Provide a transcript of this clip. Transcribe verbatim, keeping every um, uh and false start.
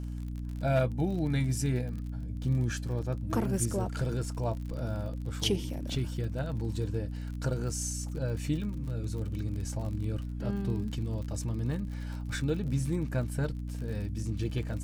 ә, бұл негізі кім ұйыштырып жатады? Қырғыз клаб. Қырғыз клаб Чехияда. Чехияда. Бұл жерде қырғыз ә, фильм, өзіңіз білгенде Салам Нью-Йорк аттуу кино тасмаменен. Ошондой эле биздин концерт, ә, биздин жеке концерт